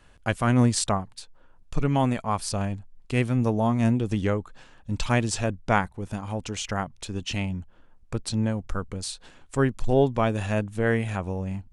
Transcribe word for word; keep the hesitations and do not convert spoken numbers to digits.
I finally stopped, put him on the offside, gave him the long end of the yoke, and tied his head back with that halter strap to the chain, but to no purpose, for he pulled by the head very heavily.